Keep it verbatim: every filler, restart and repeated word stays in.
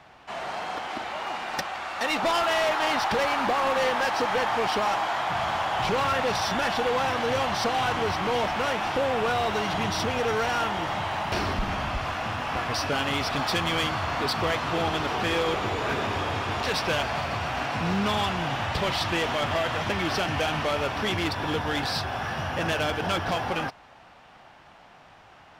And he's bowled him, he's clean bowled him, that's a dreadful shot. Trying to smash it away on the onside was North, knowing full well that he's been swinging it around. Pakistanis continuing this great form in the field. Just a non-push there by Hart. I think he was undone by the previous deliveries in that over. No confidence.